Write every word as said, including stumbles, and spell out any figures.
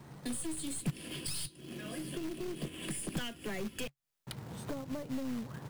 This is just... Stop right there. Stop right now.